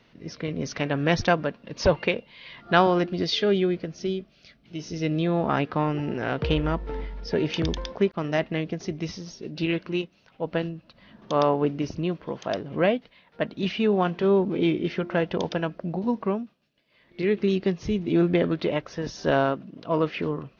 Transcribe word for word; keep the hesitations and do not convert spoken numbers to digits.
the screen is kind of messed up, but it's okay. Now let me just show you. You can see this is a new icon uh, came up. So if you click on that, now you can see this is directly opened uh, with this new profile, right? But if you want to, if you try to open up Google Chrome directly, you can see you will be able to access uh, all of your